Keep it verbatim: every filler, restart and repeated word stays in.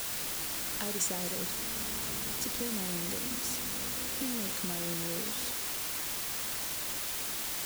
I decided to play my own games and make my own rules.